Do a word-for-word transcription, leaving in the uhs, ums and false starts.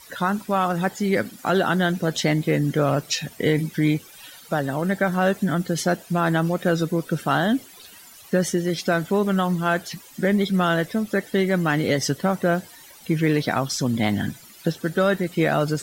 krank war und hat sie alle anderen Patientinnen dort irgendwie bei Laune gehalten. Und das hat meiner Mutter so gut gefallen, dass sie sich dann vorgenommen hat, wenn ich mal eine Tochter kriege, meine erste Tochter, die will ich auch so nennen. Das bedeutet hier also